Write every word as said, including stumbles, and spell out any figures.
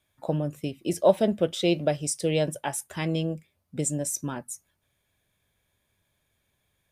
common thief, is often portrayed by historians as cunning business smarts.